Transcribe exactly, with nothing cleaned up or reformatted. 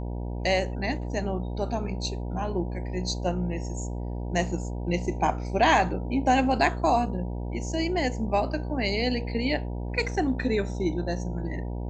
é, né, sendo totalmente maluca, acreditando nesses, nessas, nesse papo furado, então eu vou dar corda. Isso aí mesmo, volta com ele, cria. Por que, que você não cria o filho dessa maneira?